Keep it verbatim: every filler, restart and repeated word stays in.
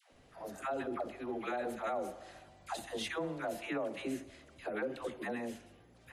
concejal del Partido Popular en Zarauz, Ascensión García Ortiz y Alberto Jiménez